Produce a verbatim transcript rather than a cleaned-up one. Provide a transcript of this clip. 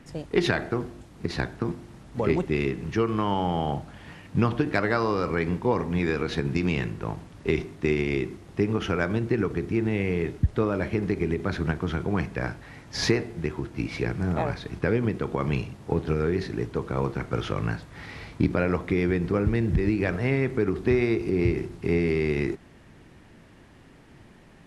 Sí. Exacto, exacto. Bueno, este, muy... Yo no, no estoy cargado de rencor ni de resentimiento. Este, tengo solamente lo que tiene toda la gente que le pasa una cosa como esta, sed de justicia, nada claro. más. Esta vez me tocó a mí, otra vez le toca a otras personas. Y para los que eventualmente digan, eh, pero usted... Eh, eh,